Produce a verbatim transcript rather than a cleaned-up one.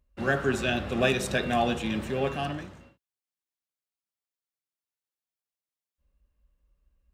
represent the latest technology in fuel economy.